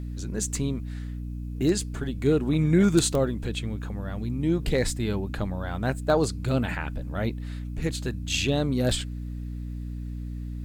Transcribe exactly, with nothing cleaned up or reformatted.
And this team is pretty good. We knew the starting pitching would come around. We knew Castillo would come around. That's, that was going to happen, right? Pitched a gem yesterday.